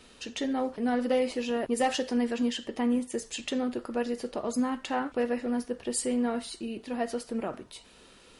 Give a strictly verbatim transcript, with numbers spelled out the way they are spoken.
przyczyną, no ale wydaje się, że nie zawsze to najważniejsze pytanie jest, co jest przyczyną, tylko bardziej co to oznacza. Pojawia się u nas depresyjność i trochę co z tym robić.